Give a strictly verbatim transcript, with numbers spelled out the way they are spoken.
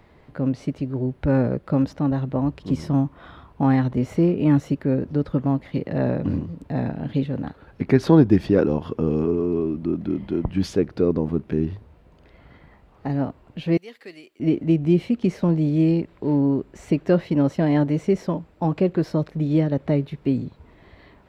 comme Citigroup, euh, comme Standard Bank, qui mmh. sont en R D C, et ainsi que d'autres banques euh, mmh. euh, régionales. Et quels sont les défis alors euh, de, de, de, du secteur dans votre pays? Alors, je vais dire que les, les, les défis qui sont liés au secteur financier en R D C sont en quelque sorte liés à la taille du pays.